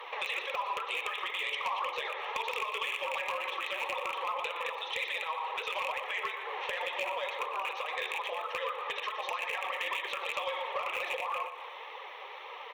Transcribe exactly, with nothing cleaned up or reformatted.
This is two thousand thirteen thirty-three B H Crossroads singer. Hostess of the week, one of my priorities for reason, one of the first while that everybody else is chasing it now. This is one of my favorite family floor plans for a permanent site. It is a much longer trailer. It's a triple slide. If you have the right vehicle, you can certainly tow it. But I'm going to walk around.